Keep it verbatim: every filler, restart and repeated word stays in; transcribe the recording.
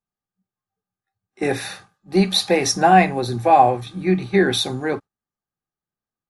If Deep Space Nine was involved, you'd hear some real